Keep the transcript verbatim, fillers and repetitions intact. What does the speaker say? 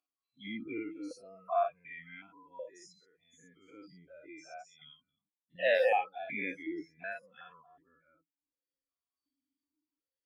You could have done five game round balls and because you do that, you know. Yeah, I think that's weird. That's what I don't remember.